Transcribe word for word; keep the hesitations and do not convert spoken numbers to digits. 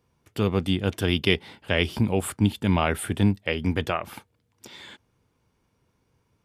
aber die Erträge reichen oft nicht einmal für den Eigenbedarf.